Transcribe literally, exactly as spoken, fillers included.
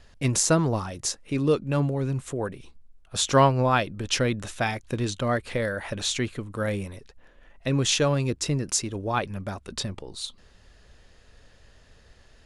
In some lights, he looked no more than forty. A strong light betrayed the fact that his dark hair had a streak of gray in it, and was showing a tendency to whiten about the temples.